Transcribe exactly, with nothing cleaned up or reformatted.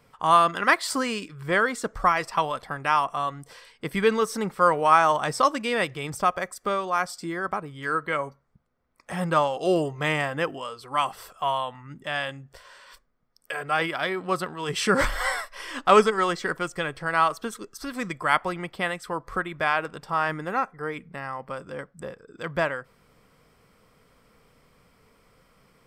Um, and I'm actually very surprised how well it turned out. Um, if you've been listening for a while, I saw the game at GameStop Expo last year, about a year ago. And, uh, oh man, it was rough. Um, and, and I, I wasn't really sure, I wasn't really sure if it was going to turn out. Specifically, specifically the grappling mechanics were pretty bad at the time, and they're not great now, but they're, they're, they're better.